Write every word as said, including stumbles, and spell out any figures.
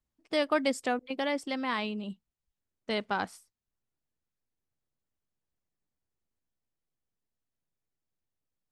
तेरे को डिस्टर्ब नहीं करा इसलिए मैं आई नहीं तेरे पास।